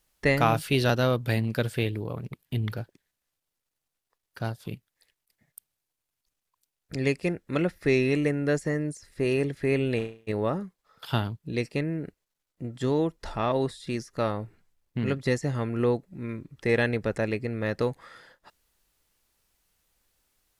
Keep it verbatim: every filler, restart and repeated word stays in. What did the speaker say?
Then काफी ज्यादा भयंकर फेल हुआ उन- इनका। काफी। लेकिन मतलब fail in the sense fail fail नहीं हुआ। हाँ। लेकिन जो था उस चीज़ का, हम्म। मतलब जैसे हम लोग, म, तेरा नहीं पता लेकिन मैं तो